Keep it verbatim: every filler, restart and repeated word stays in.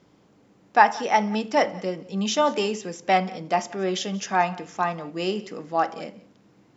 but he admitted the initial days were spent in desperation trying to find a way to avoid it